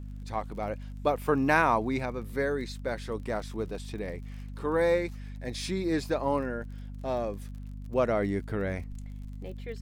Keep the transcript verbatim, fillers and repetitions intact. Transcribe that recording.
talk about it. But for now, we have a very special guest with us today, Corey, and she is the owner of, what are you, Corey? Nature's